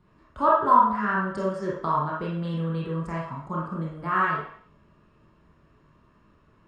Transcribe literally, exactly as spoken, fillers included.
ทดลองทำจนสืบต่อมาเป็นเมนูในดวงใจของคนคนหนึ่งได้